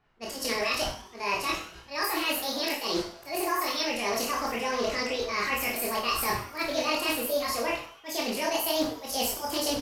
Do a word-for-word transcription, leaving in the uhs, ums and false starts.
the tension on the ratchet for the chuck. But it also has a hammer setting. So this is also a hammer drill, which is helpful for drilling into concrete, uh, hard surfaces like that. So we'll have to give that a test and see how she'll work. Of course, you have the drill bit setting, which is full tension.